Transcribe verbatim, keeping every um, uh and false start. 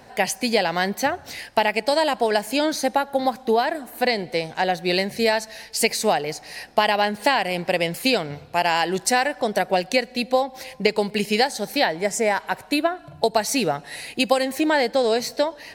Castilla-La Mancha, para que toda la población sepa cómo actuar frente a las violencias sexuales, para avanzar en prevención, para luchar contra cualquier tipo de complicidad social, ya sea activa o pasiva. Y por encima de todo esto,